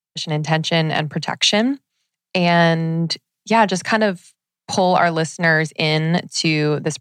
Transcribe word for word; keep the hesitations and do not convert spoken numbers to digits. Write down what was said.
intention and protection. And yeah, just kind of pull our listeners in to this